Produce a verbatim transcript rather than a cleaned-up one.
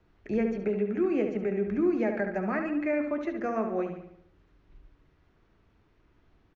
Я тебя люблю, я тебя люблю, я когда маленькая, хочет головой.